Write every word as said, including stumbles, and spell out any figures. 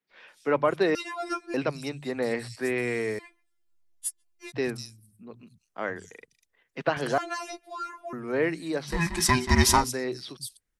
Pero aparte de él también tiene este, este no, a ver, estas ganas de volver y hacer de sus